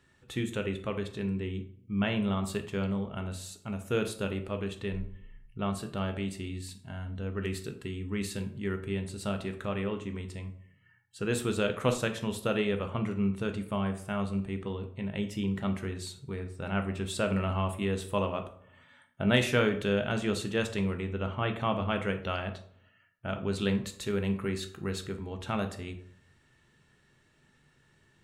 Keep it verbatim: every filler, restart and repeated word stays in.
two studies published in the main Lancet journal and a, and a third study published in Lancet Diabetes and uh, released at the recent European Society of Cardiology meeting. So this was a cross-sectional study of one hundred thirty-five thousand people in eighteen countries with an average of seven and a half years follow-up. And they showed, uh, as you're suggesting really, that a high carbohydrate diet uh, was linked to an increased risk of mortality.